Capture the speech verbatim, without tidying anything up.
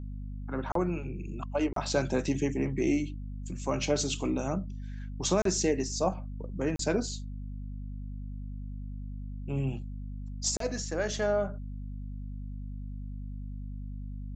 احنا بنحاول نقيم احسن ثلاثين فريق في الام بي اي في الفرانشايزز كلها. وصلنا للسادس صح؟ باين السادس؟ امم السادس يا باشا